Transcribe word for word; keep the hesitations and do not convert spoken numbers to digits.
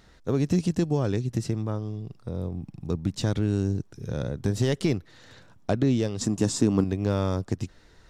Tapi kita kita bual ya, kita sembang, uh, berbicara, uh, dan saya yakin ada yang sentiasa mendengar ketika